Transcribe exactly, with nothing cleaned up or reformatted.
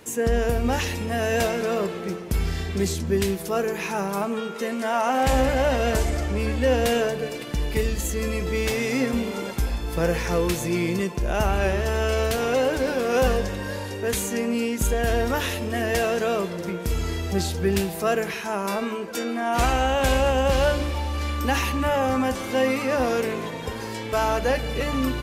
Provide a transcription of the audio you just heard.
سامحنا يا ربي مش بالفرحة عم تنعاد، ميلادك كل سنة بيمرق فرحة وزينة أعياد. بس إني سامحنا يا ربي مش بالفرحة عم تنعاد، نحنا ما تغيرنا بعدك انت